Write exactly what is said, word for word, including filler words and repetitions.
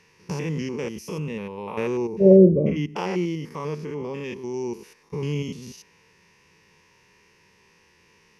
하는 이유가 있었네요. 아유, 네네. 이 딸이 강아지를 원해도 이